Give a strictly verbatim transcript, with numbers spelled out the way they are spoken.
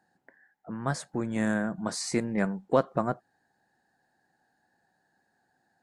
Emas punya mesin yang kuat banget.